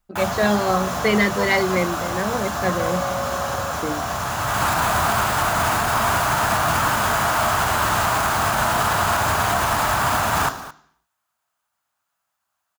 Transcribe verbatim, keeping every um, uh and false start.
que yo sé naturalmente, ¿no? Esto que sí.